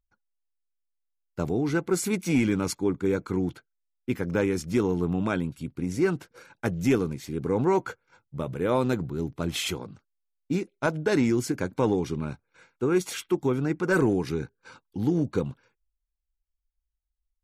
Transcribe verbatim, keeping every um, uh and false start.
Того уже просветили, насколько я крут, и когда я сделал ему маленький презент, отделанный серебром рог, бобренок был польщен и отдарился, как положено, то есть штуковиной подороже, луком,